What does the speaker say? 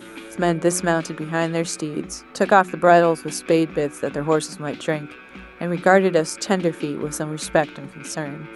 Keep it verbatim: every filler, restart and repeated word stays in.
The men dismounted behind their steeds, took off the bridles with spade bits that their horses might drink, and regarded us tenderfeet with some respect and concern.